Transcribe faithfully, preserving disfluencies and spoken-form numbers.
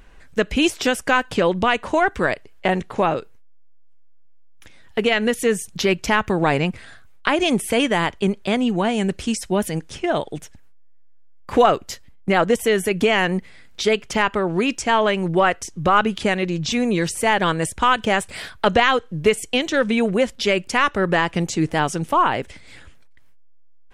The piece just got killed by corporate, end quote. Again, this is Jake Tapper writing. I didn't say that in any way, and the piece wasn't killed. Quote. Now, this is, again, Jake Tapper retelling what Bobby Kennedy Junior said on this podcast about this interview with Jake Tapper back in two thousand five.